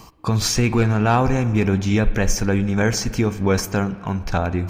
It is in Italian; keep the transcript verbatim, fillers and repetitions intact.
Consegue una laurea in biologia presso la University of Western Ontario.